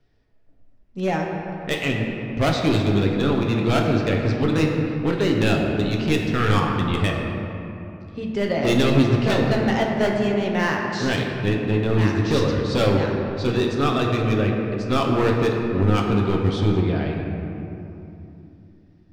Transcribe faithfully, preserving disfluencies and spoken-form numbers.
Yeah. And, and prosecutors will be like, no, we need to go after this guy, because what do they what do they know that you can't turn off in your head? He did it. They know he's the killer. The, the, the D N A match. Right. They they know matched. He's the killer. So yeah. so it's not like they'll be like, it's not worth it. We're not going to go pursue the guy.